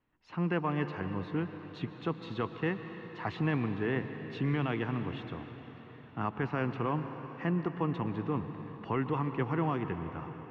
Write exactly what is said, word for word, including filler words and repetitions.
상대방의 잘못을 직접 지적해 자신의 문제에 직면하게 하는 것이죠. 앞의 사연처럼 핸드폰 정지 등 벌도 함께 활용하게 됩니다.